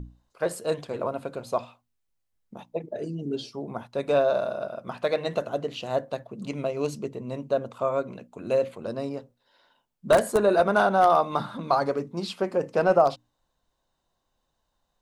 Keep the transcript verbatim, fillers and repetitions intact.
بريس انتري لو انا فاكر صح. محتاجة اي مشروع، محتاجة محتاجة ان انت تعدل شهادتك وتجيب ما يثبت ان انت متخرج من الكلية الفلانية. بس للأمانة انا ما ما عجبتنيش فكرة كندا.